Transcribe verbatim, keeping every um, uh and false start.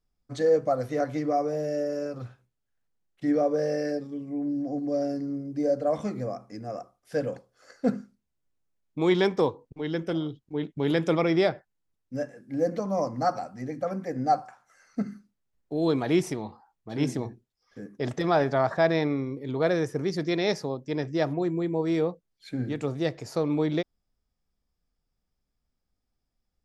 Noche parecía que iba a haber, que iba a haber un, un buen día de trabajo y que va, y nada, cero. Muy lento, muy lento el, muy, muy lento el bar hoy día. Ne- Lento no, nada, directamente nada. Uy, malísimo, Sí, malísimo. sí, sí, El tema de trabajar en, en lugares de servicio tiene eso, tienes días muy, muy movidos sí. y otros días que son muy lentos.